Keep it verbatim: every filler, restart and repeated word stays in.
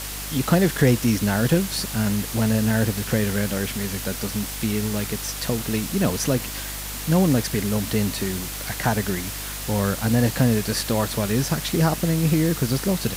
you kind of create these narratives, and when a narrative is created around Irish music that doesn't feel like it's totally, you know, it's like no one likes being lumped into a category, or and then it kind of distorts what is actually happening here, because there's lots of